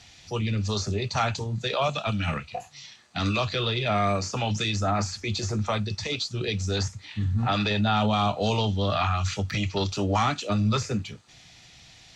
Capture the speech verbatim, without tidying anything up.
Full University titled The Other America. And luckily, uh, some of these uh, speeches, in fact, the tapes do exist, mm-hmm. and they're now uh, all over uh, for people to watch and listen to.